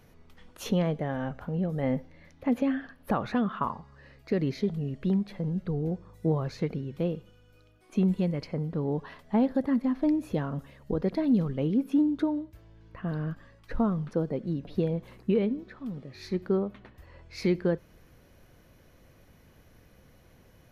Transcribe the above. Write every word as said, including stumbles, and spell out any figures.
亲爱的朋友们，大家早上好，这里是女兵晨读，我是李卫。今天的晨读来和大家分享我的战友雷金忠他创作的一篇原创的诗歌。诗歌